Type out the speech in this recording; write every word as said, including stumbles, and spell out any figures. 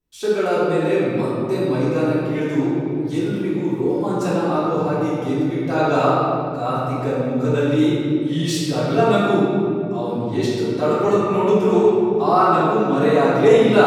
ವರ್ಷಗಳಾದ್ಮೇಲೆ ಮತ್ತೆ ಮೈದಾನಕ್ಕಿಳ್ದು ಎಲ್ರಿಗೂ ರೋಮಾಂಚನ ಆಗೋ ಹಾಗೆ ಗೆದ್ಬಿಟ್ಟಾಗ ಕಾರ್ತಿಕನ್ ಮುಖದಲ್ಲಿ ಇಷ್ಟ್ ಅಗಲ ನಗು. ಅವ್ನ್ ಎಷ್ಟ್ ತಡ್ಕೊಳಕ್ ನೋಡುದ್ರೂ ಆ ನಗು ಮರೆಯಾಗ್ಲೇ ಇಲ್ಲ.